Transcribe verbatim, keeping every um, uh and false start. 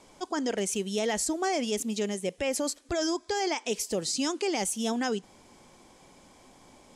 cuando recibía la suma de diez millones de pesos, producto de la extorsión que le hacía una habitante